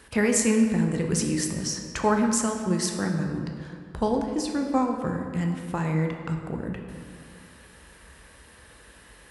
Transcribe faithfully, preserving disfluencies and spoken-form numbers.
Harry soon found that it was useless, tore himself loose for a moment, pulled his revolver, and fired upward.